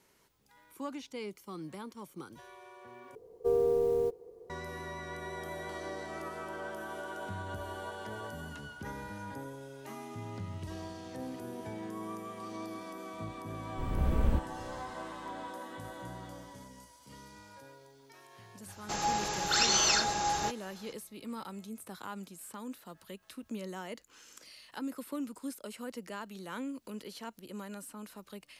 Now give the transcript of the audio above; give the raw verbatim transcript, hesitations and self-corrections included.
Vorgestellt von Bernd Hoffmann. Das war natürlich der Trailer. Hier ist wie immer am Dienstagabend die Soundfabrik. Tut mir leid. Am Mikrofon begrüßt euch heute Gabi Lang und ich habe wie immer in der Soundfabrik